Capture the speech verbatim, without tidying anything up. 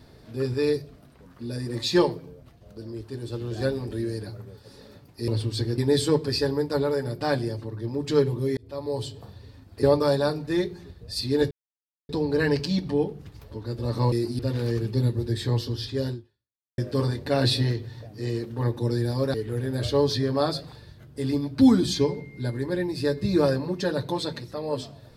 desde la dirección del Ministerio de Salud Social en Rivera. Eh, la subsecretaria. En eso especialmente hablar de Natalia, porque mucho de lo que hoy estamos llevando adelante, si bien es todo un gran equipo, porque ha trabajado eh, y está en la directora de Protección Social, director de calle, eh, bueno, coordinadora eh, Lorena Jones y demás, el impulso, la primera iniciativa de muchas de las cosas que estamos